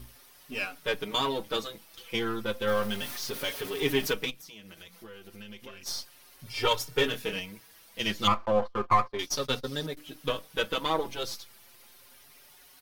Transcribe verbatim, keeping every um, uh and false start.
Yeah. That the model doesn't care that there are mimics, effectively. If it's a Batesian mimic, where the mimic right. is just benefiting, and it's not also toxic, so that the mimic, the, that the model just